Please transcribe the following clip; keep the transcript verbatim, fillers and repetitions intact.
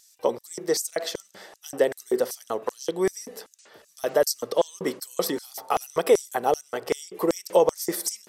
concrete the extraction, and then create a final project with it. But that's not all, because you have Alan McKay, and Alan McKay created over fifteen